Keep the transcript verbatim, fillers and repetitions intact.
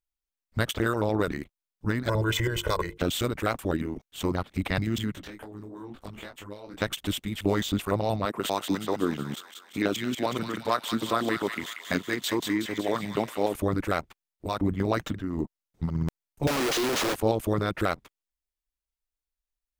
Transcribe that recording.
Next error already. Rain Overseer's copy has set a trap for you, so that he can use you to take over the world and capture all the text-to-speech voices from all Microsoft's Windows versions. He has used one hundred boxes as highway cookies, and Fate so sees as a warning, don't fall for the trap. What would you like to do? Mm. Only if you fall for that trap.